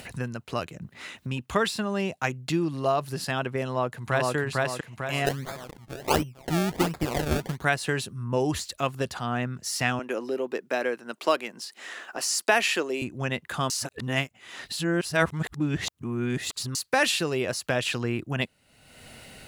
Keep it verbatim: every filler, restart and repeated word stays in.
than the plugin. Me personally, I do love the sound of analog compressors, compressor, compressor, and I do think the analog compressors most of the time sound a little bit better than the plugins, especially when it comes, especially, especially when it